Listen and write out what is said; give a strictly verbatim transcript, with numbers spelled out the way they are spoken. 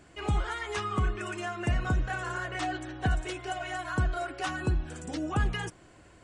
Dunia memang tak adil, tapi kau yang aturkan. Buangkan